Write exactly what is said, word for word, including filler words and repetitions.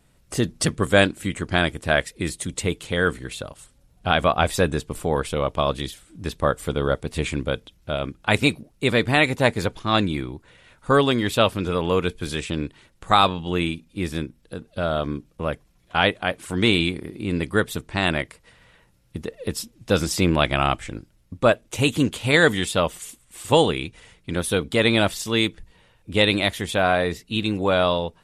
to, to prevent future panic attacks is to take care of yourself. I've I've said this before, so apologies for this part for the repetition. But um, I think if a panic attack is upon you, hurling yourself into the lotus position probably isn't um, like I, I for me in the grips of panic. It it's, doesn't seem like an option. But taking care of yourself fully, you know, so getting enough sleep, getting exercise, eating well,